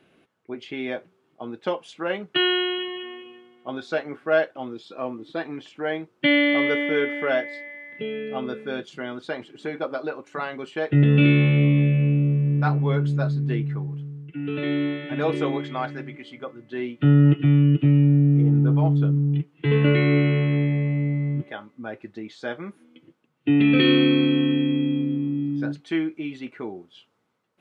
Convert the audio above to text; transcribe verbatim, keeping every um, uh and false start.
which here on the top string, on the second fret, on the on the second string, on the third fret, on the third string, on the second string. So you've got that little triangle shape. That works. That's a D chord, and it also works nicely because you've got the D in the bottom. You can make a D seventh. So that's two easy chords.